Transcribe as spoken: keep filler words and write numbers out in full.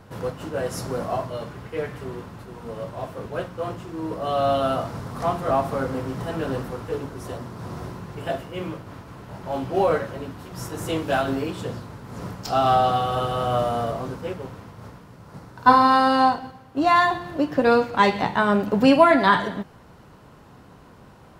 what you guys were uh, prepared to, to uh, offer. Why don't you uh, counter offer maybe ten million for thirty percent? You have him on board and it keeps the same valuation uh, on the table. Uh, yeah, we could have. I um, we were not.